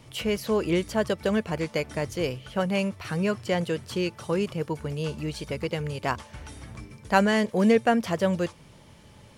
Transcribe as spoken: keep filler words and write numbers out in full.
최소 일 차 접종을 받을 때까지 현행 방역 제한 조치 거의 대부분이 유지되게 됩니다. 다만 오늘 밤 자정부터